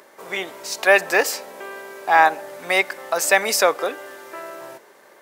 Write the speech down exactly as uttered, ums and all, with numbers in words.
we'll stretch this and make a semicircle.